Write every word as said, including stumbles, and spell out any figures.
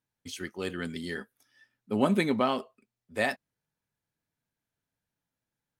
streak later in the year. The one thing about that